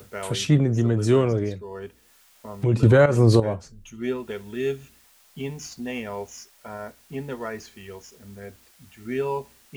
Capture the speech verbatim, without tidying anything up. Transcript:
verschiedene Dimensionen reden. Multiversen und sowas. Drill that live in snails uh, in the rice fields and that drill